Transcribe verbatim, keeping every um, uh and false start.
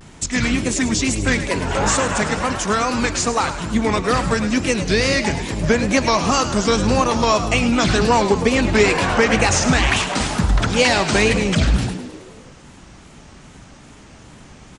Skinny, you can see what she's thinking. So take it from Trail Mix-a-Lot. You want a girlfriend you can dig? Then give a hug, cause there's more to love. Ain't nothing wrong with being big. Baby got smacked. Yeah, baby.